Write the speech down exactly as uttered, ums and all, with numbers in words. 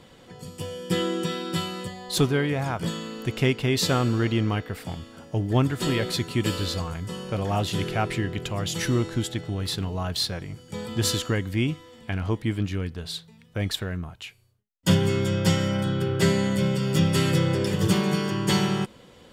So there you have it, the K K Sound Meridian microphone, a wonderfully executed design that allows you to capture your guitar's true acoustic voice in a live setting. This is Greg V, and I hope you've enjoyed this. Thanks very much.